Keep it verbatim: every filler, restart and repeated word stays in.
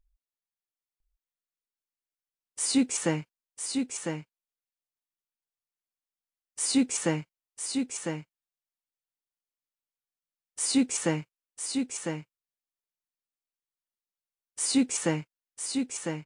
Succès, succès. Succès, succès. Succès, succès. Succès, succès.